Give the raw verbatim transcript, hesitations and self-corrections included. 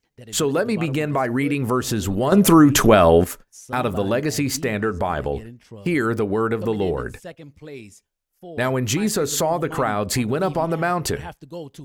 So let me begin by reading verses one through twelve out of the Legacy Standard Bible. Hear the word of the Lord. Now when Jesus saw the crowds, he went up on the mountain.